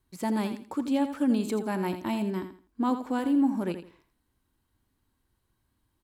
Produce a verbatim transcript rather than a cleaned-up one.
जानाय खुदियाफोरनि जौगानाय आयेना मावख'आरि महरै